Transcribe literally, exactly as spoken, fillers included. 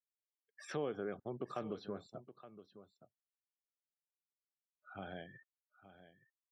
そうですよね。ほんと感動しました。ほんと感動しました。はい。はい。